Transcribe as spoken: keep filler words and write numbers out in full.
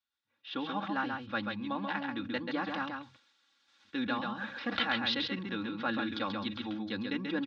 số hotline và những món ăn được đánh giá cao. Từ đó, khách hàng sẽ tin tưởng và lựa chọn dịch vụ dẫn đến doanh